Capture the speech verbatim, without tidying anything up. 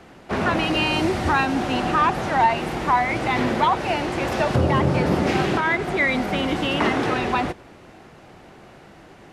Coming in from the pasteurized part, and welcome to Sophie Atkins Farms here in Saint-Eugene. I'm joined once